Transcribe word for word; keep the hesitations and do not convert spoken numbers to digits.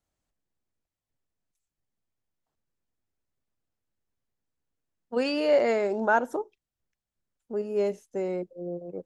Fui en marzo, fui este,